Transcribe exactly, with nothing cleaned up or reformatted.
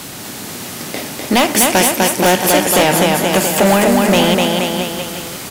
Next, let's, let's examine the form main